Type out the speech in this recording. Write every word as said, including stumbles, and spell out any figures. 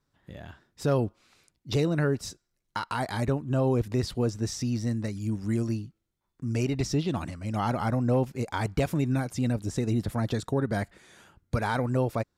Yeah. So Jalen Hurts, I, I don't know if this was the season that you really made a decision on him. You know, I don't, I don't know if it, I definitely did not see enough to say that he's a franchise quarterback, but I don't know if I